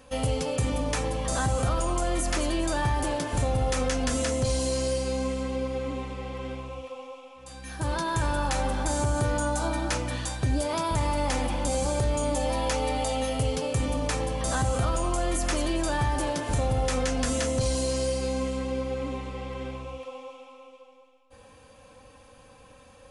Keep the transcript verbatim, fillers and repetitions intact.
I'll always be right here for you. Oh, yeah. I'll always be right here for you.